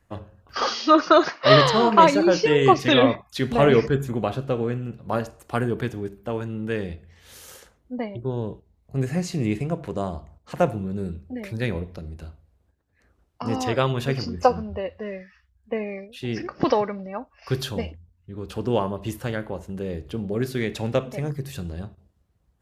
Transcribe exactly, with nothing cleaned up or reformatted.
아, 아 이거 처음에 아, 시작할 때 이심컷을. 제가 지금 바로 네. 옆에 두고 마셨다고 했는, 마, 바로 옆에 두고 있다고 했는데, 네. 이거, 근데 사실 이게 생각보다 하다 보면은 네. 굉장히 어렵답니다. 근데 아, 제가 한번 이거 시작해 진짜 보겠습니다. 근데, 네. 네. 혹시, 생각보다 어렵네요. 그쵸? 네. 이거 저도 아마 비슷하게 할 것 같은데, 좀 머릿속에 정답 네. 생각해 두셨나요?